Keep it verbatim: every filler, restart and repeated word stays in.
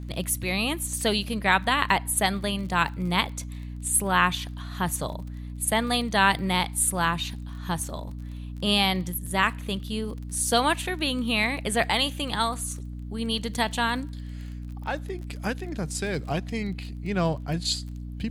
experience. So you can grab that at sendlane.net slash hustle. sendlane.net slash hustle. And Zach, thank you so much for being here. Is there anything else we need to touch on? I think I think that's it. I think, you know, I just